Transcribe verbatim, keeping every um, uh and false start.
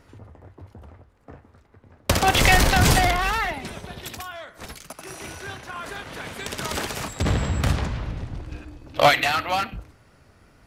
Why don't you guys don't say hi? Oh, I downed one.